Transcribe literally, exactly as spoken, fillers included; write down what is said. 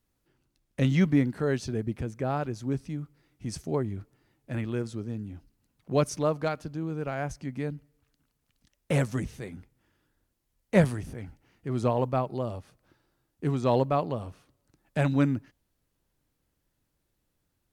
And you be encouraged today because God is with you, he's for you, and he lives within you. What's love got to do with it? I ask you again. Everything. Everything. It was all about love. It was all about love. And when